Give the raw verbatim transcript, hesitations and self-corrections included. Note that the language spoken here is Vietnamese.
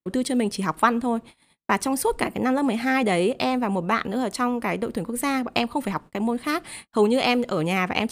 đầu tư cho mình chỉ học văn thôi. Và trong suốt cả cái năm lớp mười hai đấy, em và một bạn nữa ở trong cái đội tuyển quốc gia, em không phải học cái môn khác. Hầu như em ở nhà và em